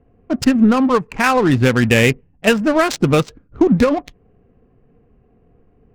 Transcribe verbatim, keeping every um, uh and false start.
relative number of calories every day as the rest of us who don't